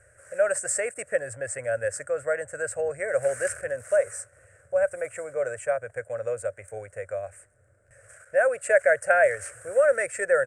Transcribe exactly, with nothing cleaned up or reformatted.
And notice the safety pin is missing on this. It goes right into this hole here to hold this pin in place. We'll have to make sure we go to the shop and pick one of those up before we take off. Now we check our tires. We want to make sure they're